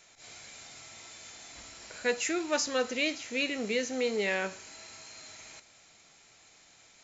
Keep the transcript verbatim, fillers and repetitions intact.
хочу посмотреть фильм без меня